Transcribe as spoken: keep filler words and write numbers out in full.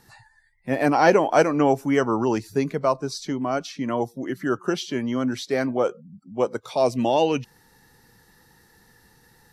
And I don't, I don't know if we ever really think about this too much. You know, if, if you're a Christian, you understand what, what the cosmology